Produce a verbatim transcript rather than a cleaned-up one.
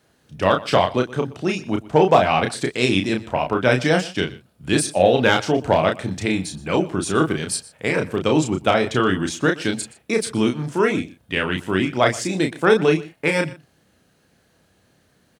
Dark chocolate complete with probiotics to aid in proper digestion. This all-natural product contains no preservatives, and for those with dietary restrictions, it's gluten-free, dairy-free, glycemic-friendly, and